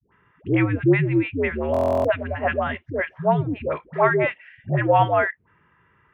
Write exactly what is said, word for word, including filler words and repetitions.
It was a busy week. There was a lot of stuff in the headlines for Home Depot, Target, and Walmart